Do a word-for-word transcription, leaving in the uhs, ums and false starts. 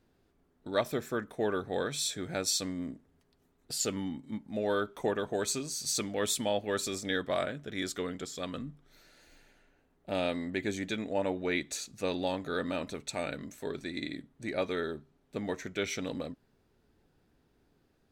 Rutherford Quarter Horse, who has some some more quarter horses, some more small horses nearby that he is going to summon. Um, because you didn't want to wait the longer amount of time for the the other, the more traditional members.